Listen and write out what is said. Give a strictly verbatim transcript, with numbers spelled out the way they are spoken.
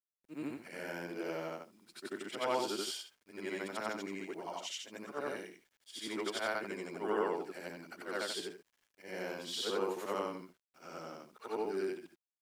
And uh, Scripture tells us in the meantime we watch and pray, see what's happening in the world and address it. And so from uh, COVID